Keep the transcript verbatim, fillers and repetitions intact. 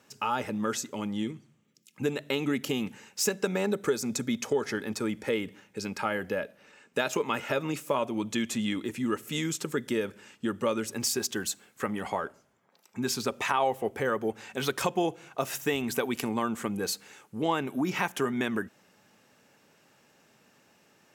I had mercy on you." Then the angry king sent the man to prison to be tortured until he paid his entire debt. That's what my heavenly Father will do to you if you refuse to forgive your brothers and sisters from your heart. And this is a powerful parable. And there's a couple of things that we can learn from this. One, we have to remember